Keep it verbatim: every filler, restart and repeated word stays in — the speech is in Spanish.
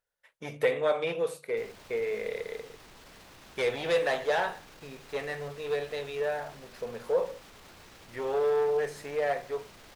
Y tengo amigos que, que, que viven allá y tienen un nivel de vida mucho mejor. Yo decía, yo